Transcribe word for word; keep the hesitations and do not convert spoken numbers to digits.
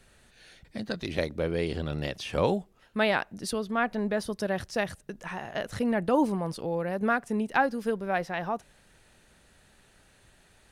En dat is eigenlijk bij Wegener net zo. Maar ja, zoals Maarten best wel terecht zegt, het, het ging naar Dovermans oren. Het maakte niet uit hoeveel bewijs hij had.